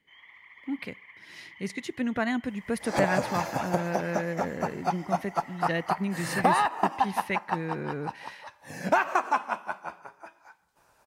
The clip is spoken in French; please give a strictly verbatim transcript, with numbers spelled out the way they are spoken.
OK. Est-ce que tu peux nous parler un peu du post-opératoire? Heu, donc en fait, la technique de cystoscopie fait que